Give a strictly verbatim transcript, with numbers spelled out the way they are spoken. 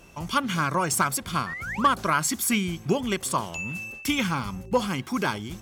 สองพันห้าร้อยสามสิบห้ามาตราสิบสี่วงเล็บสองที่ห้ามบ่ให้ผู้ใด